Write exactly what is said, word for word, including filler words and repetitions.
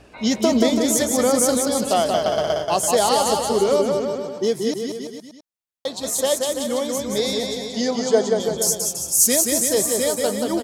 e também de segurança alimentar. A Ceasa, por ano, evita mais de sete milhões e meio de quilos de alimentos, cento e sessenta mil